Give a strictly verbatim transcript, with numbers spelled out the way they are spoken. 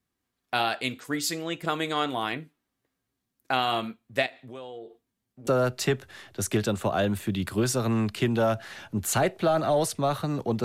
uh, increasingly coming online um, that will... Tipp, das gilt dann vor allem für die größeren Kinder, einen Zeitplan ausmachen und